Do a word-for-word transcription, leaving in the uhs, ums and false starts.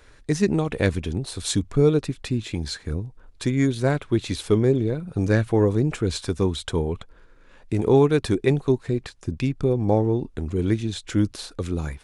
Is it not evidence of superlative teaching skill to use that which is familiar and therefore of interest to those taught, in order to inculcate the deeper moral and religious truths of life?